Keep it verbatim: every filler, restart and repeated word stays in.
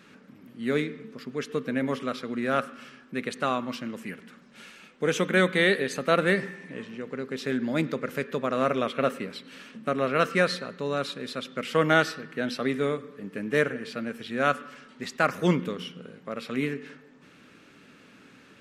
Y hoy, por supuesto, tenemos la seguridad de que estábamos en lo cierto. Por eso creo que esta tarde, yo creo que es el momento perfecto para dar las gracias. Dar las gracias a todas esas personas que han sabido entender esa necesidad de estar juntos para salir